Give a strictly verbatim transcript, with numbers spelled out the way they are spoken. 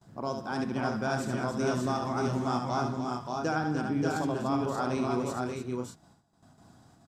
عن ابن عباس رضي الله عنهما قال دعا النبي صلى الله عليه وسلم